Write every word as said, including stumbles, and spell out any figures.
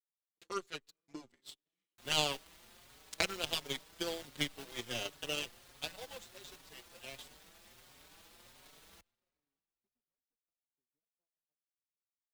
perfect movies. Now, I don't know how many film people we have, and I, I almost hesitate to ask them.